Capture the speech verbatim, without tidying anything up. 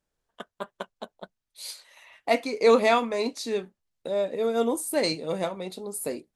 É que eu realmente, eh, eu eu não sei, eu realmente não sei.